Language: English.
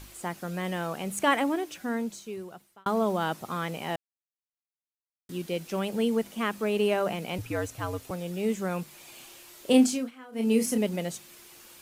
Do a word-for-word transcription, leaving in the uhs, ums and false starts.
Sacramento. And Scott, I want to turn to a follow-up on a you did jointly with Cap Radio and N P R's California Newsroom into how the Newsom administration